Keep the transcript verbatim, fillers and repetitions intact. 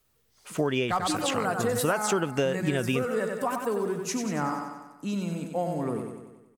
forty-eight percent stronger. So that's sort of the, you know, the